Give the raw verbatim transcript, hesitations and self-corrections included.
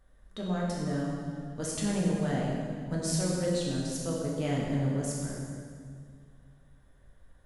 De Martineau was turning away when Sir Richmond spoke again in a whisper.